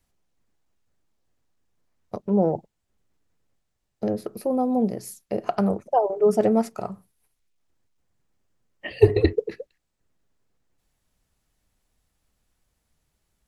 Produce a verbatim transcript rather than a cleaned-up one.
あもう、えそ、そんなもんです。え、あの、普段運動されますか？